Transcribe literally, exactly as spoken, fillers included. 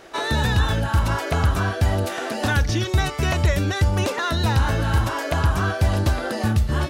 Now Chineke they make me holla.